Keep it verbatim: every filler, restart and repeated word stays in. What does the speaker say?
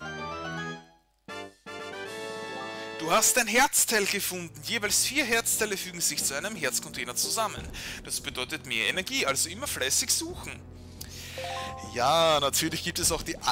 Du hast ein Herzteil gefunden. Jeweils vier Herzteile fügen sich zu einem Herzcontainer zusammen. Das bedeutet mehr Energie, also immer fleißig suchen. Ja, natürlich gibt es auch die